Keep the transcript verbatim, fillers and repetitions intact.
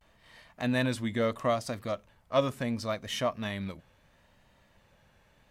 And then as we go across, I've got other things like the shot name that